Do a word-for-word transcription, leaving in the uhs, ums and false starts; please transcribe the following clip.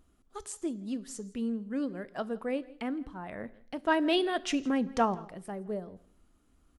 What's the use of being ruler of a great empire if I may not treat my dog as I will?